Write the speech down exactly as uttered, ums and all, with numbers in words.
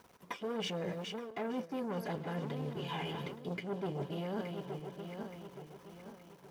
Closure, everything was abandoned behind, including beer.